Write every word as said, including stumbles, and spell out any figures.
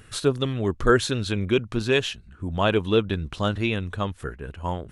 Most of them were persons in good position who might have lived in plenty and comfort at home.